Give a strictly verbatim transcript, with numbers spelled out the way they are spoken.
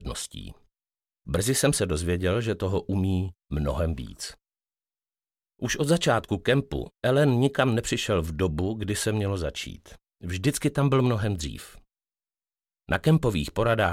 dovedností. Brzy jsem se dozvěděl, že toho umí mnohem víc. Už od začátku kempu Ellen nikam nepřišel v dobu, kdy se mělo začít. Vždycky tam byl mnohem dřív. Na kempových poradách